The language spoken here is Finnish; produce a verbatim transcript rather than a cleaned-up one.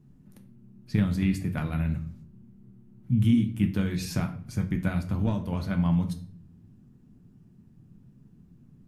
Siinä on siisti tällainen giikki töissä. Se pitää sitä huoltoasemaa, mutta